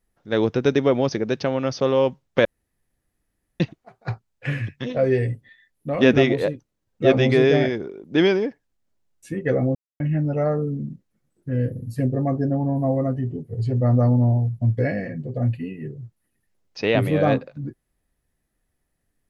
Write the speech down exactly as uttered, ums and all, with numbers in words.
le gusta este tipo de música. Este chamo no es solo pe- Está bien. ¿Y No, a ti, la eh, música, y a la ti música, qué? Dime, dime. sí, que la música en general eh, siempre mantiene uno una buena actitud, pues, siempre anda uno contento, tranquilo, Sí, a mí, eh, disfrutando.